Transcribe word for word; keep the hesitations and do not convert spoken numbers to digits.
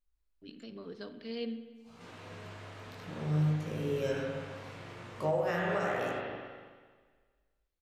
Mình phải mở rộng thêm. Ờ, thì cố gắng vậy.